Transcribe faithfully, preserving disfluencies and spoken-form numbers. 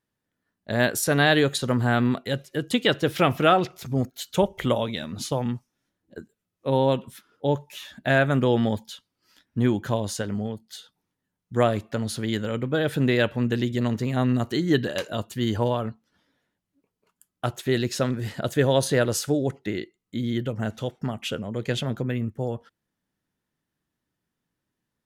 Eh, sen är det ju också de här, jag, jag tycker att det är framförallt mot topplagen som, och, och även då mot Newcastle, mot Brighton och så vidare. Och då börjar jag fundera på om det ligger någonting annat i det, att vi har att vi liksom, att vi har så jävla svårt i, i de här toppmatcherna. Och då kanske man kommer in på